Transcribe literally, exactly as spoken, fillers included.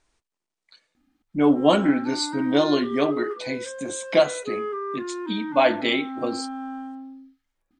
No wonder this vanilla yogurt tastes disgusting. Its eat-by date was